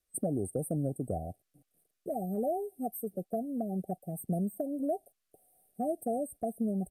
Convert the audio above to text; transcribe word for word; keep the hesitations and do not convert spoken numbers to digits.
Ist mal los, wer ist denn heute da? Ja, hallo, herzlich willkommen beim Podcast Menschenglück. Heute sprechen wir mit